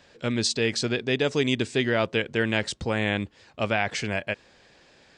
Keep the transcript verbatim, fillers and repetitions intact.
a mistake. So they, they definitely need to figure out their, their next plan of action at, at